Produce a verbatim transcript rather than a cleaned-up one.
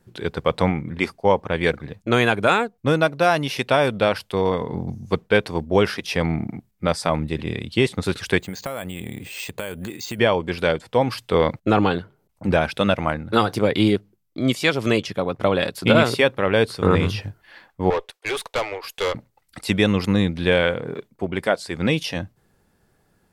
это потом легко опровергли. Но иногда? Но иногда они считают, да, что вот этого больше, чем на самом деле есть. Ну, в смысле, что эти места, они считают, себя убеждают в том, что... Нормально. Да, что нормально. Ну, типа, и не все же в Nature как бы отправляются, и да? И не все отправляются в uh-huh. Nature. Вот. Плюс к тому, что тебе нужны для публикации в Nature